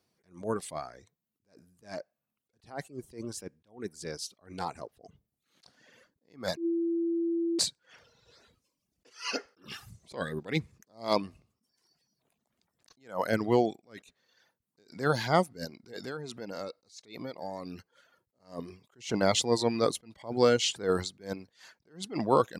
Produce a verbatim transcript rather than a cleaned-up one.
and mortify that, that attacking things that don't exist are not helpful. Amen. Sorry, everybody. Um, you know, and we'll, like, there have been, there has been a, a statement on um, Christian nationalism that's been published. There has been, there has been work, and